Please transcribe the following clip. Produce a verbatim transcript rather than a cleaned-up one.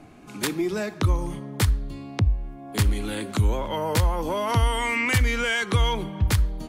Made me let go. Made me let go. Made me let go.